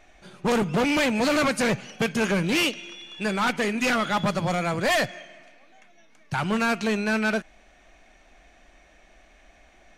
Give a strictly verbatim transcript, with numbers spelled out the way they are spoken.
ஒரு பொம்மை முதலமைச்சரை பெற்றிருக்கிற நீ இந்த நாட்டை இந்தியாவை காப்பாற்ற போறாரு அவரு. தமிழ்நாட்டில் என்ன நடக்கும்?